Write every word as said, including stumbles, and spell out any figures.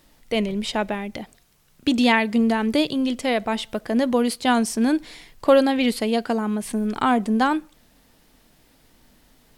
denilmiş haberde. Bir diğer gündemde İngiltere Başbakanı Boris Johnson'ın koronavirüse yakalanmasının ardından